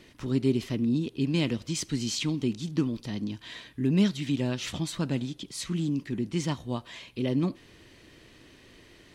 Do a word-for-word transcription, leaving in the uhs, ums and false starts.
Pour aider les familles et met à leur disposition des guides de montagne. Le maire du village, François Balic, souligne que le désarroi et la non